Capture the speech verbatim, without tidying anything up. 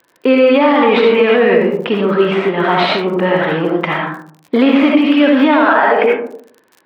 Il y a les généreux qui nourrissent leur haché au beurre et au thym, les épicuriens avec